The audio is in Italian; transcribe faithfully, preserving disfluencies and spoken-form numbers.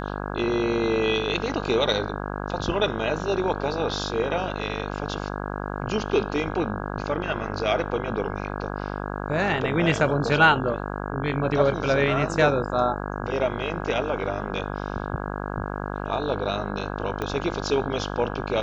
E, e credo che ora faccio un'ora e mezza, arrivo a casa la sera e faccio f- giusto il tempo di farmi da mangiare e poi mi addormento. Bene, Per quindi me è sta una cosa funzionando. Il motivo sta per cui l'avevi iniziato funzionando sta... veramente alla grande, alla grande proprio. Sai che io facevo come sport più che